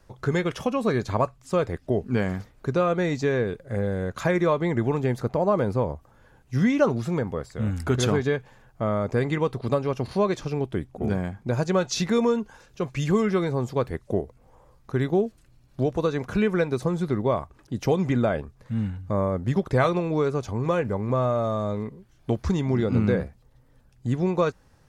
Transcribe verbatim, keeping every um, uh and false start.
금액을 쳐줘서 이제 잡았어야 됐고 네. 그 다음에 이제 에, 카이리 어빙, 르브론 제임스가 떠나면서 유일한 우승 멤버였어요. 음, 그렇죠. 그래서 이제 어, 댄 길버트 구단주가 좀 후하게 쳐준 것도 있고 네. 근데 하지만 지금은 좀 비효율적인 선수가 됐고 그리고 무엇보다 지금 클리블랜드 선수들과 이 존 빌라인 음. 어, 미국 대학 농구에서 정말 명망 높은 인물이었는데 음. 이분과